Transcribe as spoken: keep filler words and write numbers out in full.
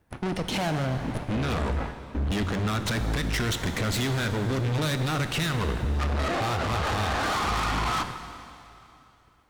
With a camera. No. You cannot take pictures because you have a wooden leg, not a camera. Ha ha ha.